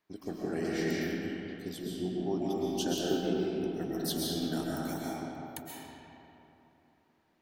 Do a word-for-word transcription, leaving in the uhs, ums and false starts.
The Corporation, che sviluppo il concetto di programmazione dinamica.